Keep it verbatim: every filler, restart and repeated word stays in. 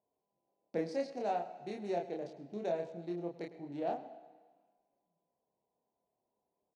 ¿Pensáis que la Biblia, que la Escritura es un libro peculiar?